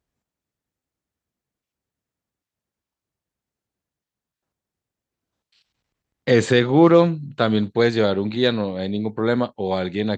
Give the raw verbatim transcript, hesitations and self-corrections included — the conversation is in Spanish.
Es seguro, también puedes llevar un guía, no hay ningún problema, o alguien a